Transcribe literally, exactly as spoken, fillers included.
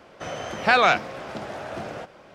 Heller.